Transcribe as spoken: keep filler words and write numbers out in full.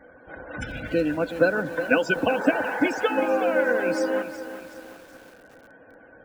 Getting much better. Nelson pops out. He scores!